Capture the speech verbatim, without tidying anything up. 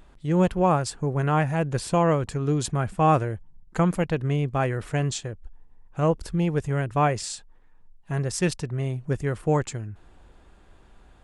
You it was who, when I had the sorrow to lose my father, comforted me by your friendship, helped me with your advice, and assisted me with your fortune.